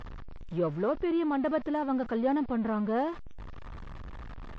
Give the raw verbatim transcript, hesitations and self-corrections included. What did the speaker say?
எவ்ளோ பெரிய மண்டபத்துல அவங்க கல்யாணம் பண்றாங்க.